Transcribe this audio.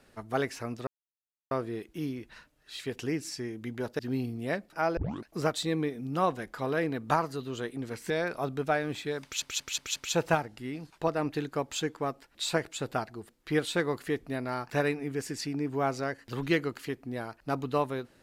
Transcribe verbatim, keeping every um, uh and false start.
w Aleksandrowie i świetlicy, biblioteki gminnie, ale zaczniemy nowe, kolejne, bardzo duże inwestycje. Odbywają się przy, przy, przy, przetargi. Podam tylko przykład trzech przetargów. pierwszego kwietnia na teren inwestycyjny w Łazach, drugiego kwietnia na budowę